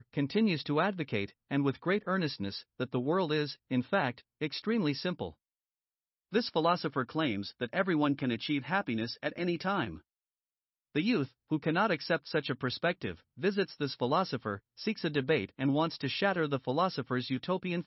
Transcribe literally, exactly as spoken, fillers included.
continues to advocate, and with great earnestness, that the world is, in fact, extremely simple. This philosopher claims that everyone can achieve happiness at any time. The youth, who cannot accept such a perspective, visits this philosopher, seeks a debate and wants to shatter the philosopher's utopian